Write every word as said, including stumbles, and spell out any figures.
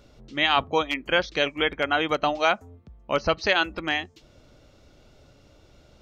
में आपको interest calculate करना भी बताऊंगा और सबसे अंत में